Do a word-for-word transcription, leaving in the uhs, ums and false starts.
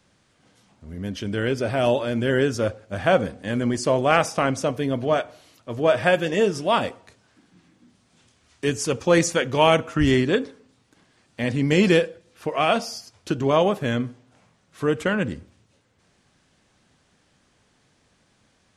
We mentioned there is a hell and there is a, a heaven. And then we saw last time something of what, of what heaven is like. It's a place that God created, and he made it for us to dwell with him for eternity.